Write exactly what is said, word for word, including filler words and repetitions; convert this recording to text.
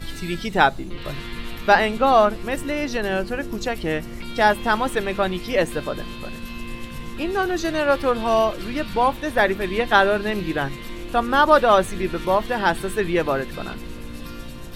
الکتریکی تبدیل میکنه و انگار مثل یه ژنراتور کوچکه که از تماس مکانیکی استفاده میکنه. این نانو ژنراتورها روی بافت ظریف ریه قرار نمیگیرن تا مبادا آسیبی به بافت حساس ریه وارد کنن.